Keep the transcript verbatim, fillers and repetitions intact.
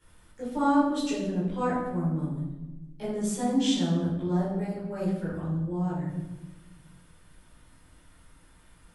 The fog was driven apart for a moment, and the sun shone a blood-red wafer on the water.